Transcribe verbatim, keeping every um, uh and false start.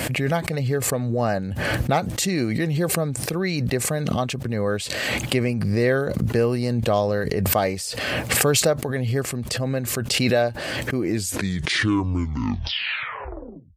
you're not going to hear from one, not two, you're going to hear from three different entrepreneurs giving their billion dollar advice. First up, we're going to hear from Tillman Fertitta, who is the chairman of